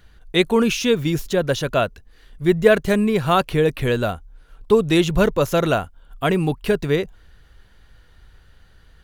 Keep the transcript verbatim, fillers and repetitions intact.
एकोणीसशे वीसच्या दशकात विद्यार्थ्यांनी हा खेळ खेळला, तो देशभर पसरला आणि मुख्यत्वे